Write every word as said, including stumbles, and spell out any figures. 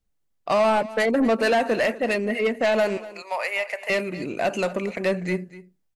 اه عارفة لما طلع في الاخر ان هي فعلا الم... هي كانت هي اللي قاتلة كل الحاجات دي.